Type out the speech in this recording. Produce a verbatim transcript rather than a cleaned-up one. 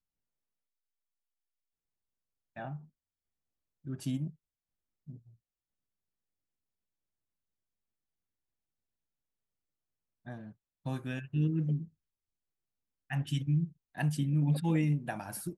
Đó, đu chín. À, thôi cứ ăn chín, ăn chín uống sôi đảm bảo sức